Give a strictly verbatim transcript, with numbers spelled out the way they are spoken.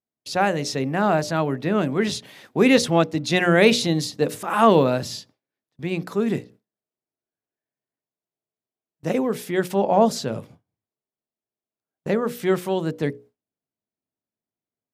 side. They say, no, that's not what we're doing. We're just, we just want the generations that follow us to be included. They were fearful also. They were fearful that their